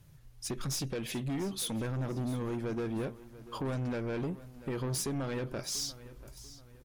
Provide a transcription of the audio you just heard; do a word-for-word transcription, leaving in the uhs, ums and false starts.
Ses principales figures sont Bernardino Rivadavia, Juan Lavalle et José María Paz.